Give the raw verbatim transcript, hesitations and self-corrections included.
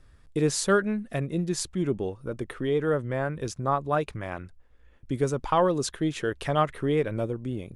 It is certain and indisputable that the creator of man is not like man, because a powerless creature cannot create another being.